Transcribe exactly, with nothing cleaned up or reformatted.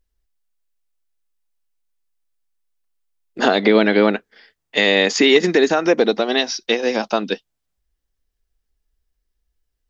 Ah, qué bueno, qué bueno. Eh, sí, es interesante, pero también es, es desgastante.